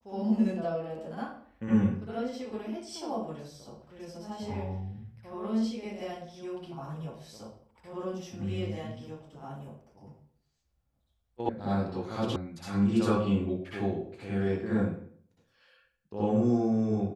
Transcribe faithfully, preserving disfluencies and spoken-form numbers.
버먹는다 그래야 되나? 음. 그런 식으로 해치워버렸어. 그래서 사실 어. 결혼식에 대한 기억이 많이 없어. 결혼 준비에 음. 대한 기억도 많이 없고. 또 나는 또 가장 장기적인 목표, 계획은 너무